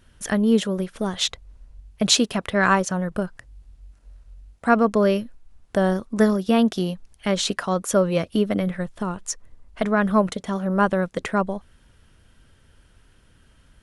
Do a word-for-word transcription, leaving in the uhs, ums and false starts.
was unusually flushed, and she kept her eyes on her book. Probably the little Yankee, as she called Sylvia even in her thoughts, had run home to tell her mother of the trouble.